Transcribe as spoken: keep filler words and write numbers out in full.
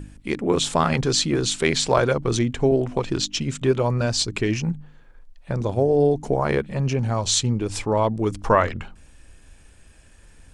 It was fine to see his face light up as he told what his chief did on this occasion, and the whole quiet engine house seemed to throb with pride.